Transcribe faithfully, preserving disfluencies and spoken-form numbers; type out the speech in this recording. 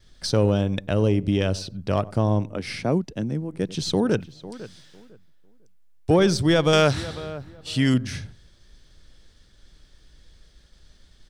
X O N L A B S dot com a shout, and they will get you sorted. Boys, we have a huge